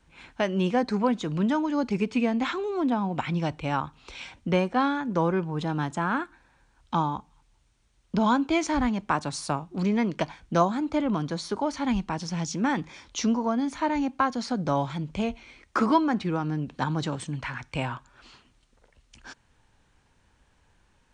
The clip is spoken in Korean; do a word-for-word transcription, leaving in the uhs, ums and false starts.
그러니까 네가 두 번째 문장 구조가 되게 특이한데 한국 문장하고 많이 같아요. 내가 너를 보자마자 어, 너한테 사랑에 빠졌어. 우리는 그러니까 너한테를 먼저 쓰고 사랑에 빠져서 하지만 중국어는 사랑에 빠져서 너한테 그것만 뒤로 하면 나머지 어수는 다 같아요.